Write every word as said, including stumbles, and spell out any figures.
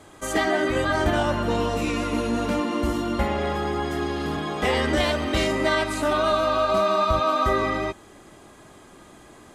Celebrate my love for you, and that midnight song.